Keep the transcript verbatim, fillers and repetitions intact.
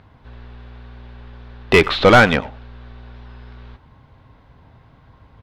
Texto al año.